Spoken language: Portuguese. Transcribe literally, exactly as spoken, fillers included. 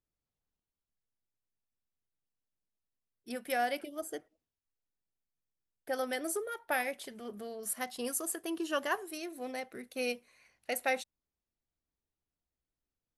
E o pior é que você, pelo menos uma parte do- dos ratinhos, você tem que jogar vivo, né? Porque faz parte.